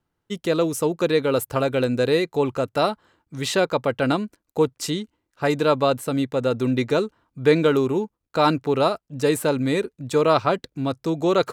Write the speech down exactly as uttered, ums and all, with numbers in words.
ಈ ಕೆಲವು ಸೌಕರ್ಯಗಳ ಸ್ಥಳಗಳೆಂದರೆ ಕೋಲ್ಕತ್ತಾ, ವಿಶಾಖಪಟ್ಟಣಂ, ಕೊಚ್ಚಿ, ಹೈದರಾಬಾದ್ ಸಮೀಪದ ದುಂಡಿಗಲ್, ಬೆಂಗಳೂರು, ಕಾನ್ಪುರ, ಜೈಸಲ್ಮೇರ್, ಜೊರಾಹಟ್ ಮತ್ತು ಗೋರಖ್